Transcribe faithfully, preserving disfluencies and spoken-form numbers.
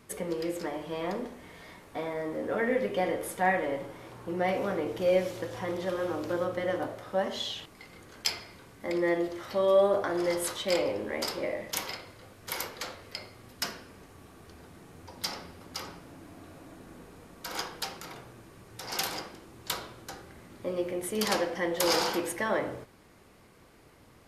I'm going to use my hand, and in order to get it started, you might want to give the pendulum a little bit of a push and then pull on this chain right here. And you can see how the pendulum keeps going.